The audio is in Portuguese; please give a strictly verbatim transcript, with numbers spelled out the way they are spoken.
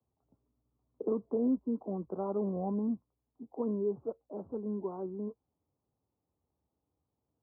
Eu tenho que encontrar um homem que conheça essa linguagem